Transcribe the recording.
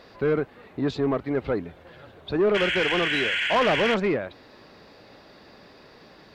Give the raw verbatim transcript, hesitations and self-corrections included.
Y el señor Martínez Fraile. Señor Reverter, buenos días. Hola, buenos días.